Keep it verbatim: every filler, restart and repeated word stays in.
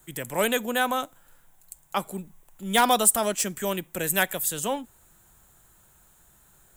и Де Бройне го няма. Ако няма да стават шампиони през някакъв сезон,